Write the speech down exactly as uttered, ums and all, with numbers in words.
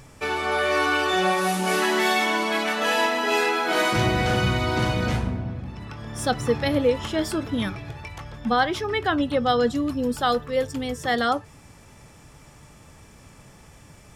सबसे पहले शह सुर्खियां। बारिशों में कमी के बावजूद न्यू साउथ वेल्स में सैलाब।